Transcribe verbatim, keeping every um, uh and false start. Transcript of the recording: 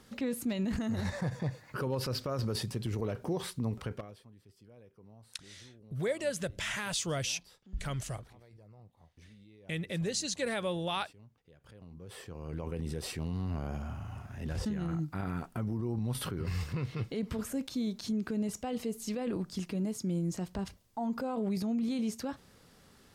Quelques semaines. Comment ça se passe? Bah, c'était toujours la course, donc préparation du festival, elle commence le jour où on Where does the pass rush come from? And and this is going to have a lot. Et après, on bosse sur l'organisation. Euh, et là, c'est mm-hmm. un, un, un boulot monstrueux. Et pour ceux qui, qui ne connaissent pas le festival ou qui le connaissent mais ne savent pas encore ou ils ont oublié l'histoire,